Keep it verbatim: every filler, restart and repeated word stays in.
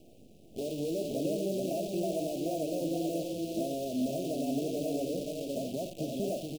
और वो लोग भले उन्होंने लाल किला बना दिया, भले उन्होंने महल बना दिए बड़े बड़े और बहुत खूबसूरत